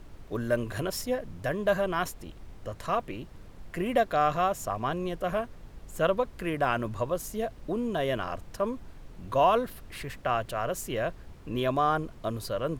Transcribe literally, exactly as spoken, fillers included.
उल्लङ्घनस्य दण्डः नास्ति, तथापि क्रीडकाः सामान्यतः सर्वक्रीडानुभवस्य उन्नयनार्थं गाल्फ़् शिष्टाचारस्य नियमान् अनुसरन्ति।